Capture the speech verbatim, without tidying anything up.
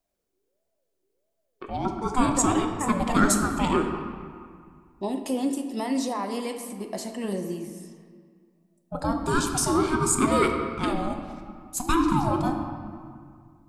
بتهيألي صح؟ فاحنا كده مش منطقة. ممكن انتي تمنجي عليه لبس بيبقى شكله لذيذ. مجربتهاش بصراحة، بس أنا يعني سمعت الموضوع ده.